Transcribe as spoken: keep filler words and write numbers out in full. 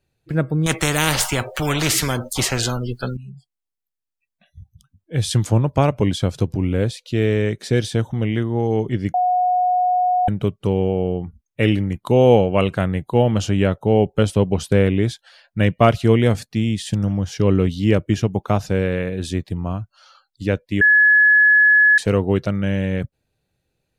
πριν από μια τεράστια, πολύ σημαντική σεζόν για τον Νίκη. Ε, συμφωνώ πάρα πολύ σε αυτό που λες και ξέρεις, έχουμε λίγο ειδικό το, το ελληνικό, βαλκανικό, μεσογειακό, πες το όπως θέλεις, να υπάρχει όλη αυτή η συνωμοσιολογία πίσω από κάθε ζήτημα, γιατί ξέρω εγώ ήταν